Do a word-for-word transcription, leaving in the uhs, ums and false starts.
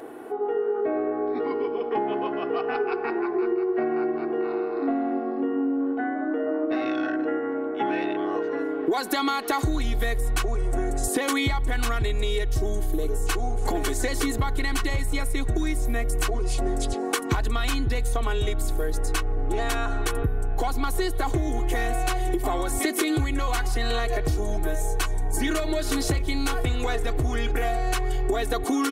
What's the matter, who he vex? Who he vex? Say we up and running here, true flex. Conversations back in them days, yeah, say who is next? Who is next? Had my index on my lips first. Yeah. Cause my sister, who cares? If I was sitting with no action like a true mess. Zero motion shaking, nothing, where's the cool breath? Where's the cool